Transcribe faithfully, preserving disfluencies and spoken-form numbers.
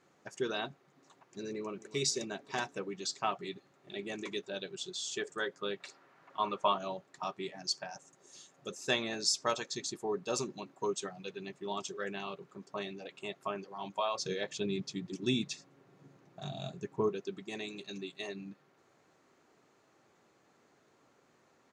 after that, and then you want to paste in that path that we just copied. And again, to get that, it was just shift right click on the file, copy as path. But the thing is, Project sixty-four doesn't want quotes around it, and if you launch it right now, it'll complain that it can't find the ROM file, so you actually need to delete uh, the quote at the beginning and the end.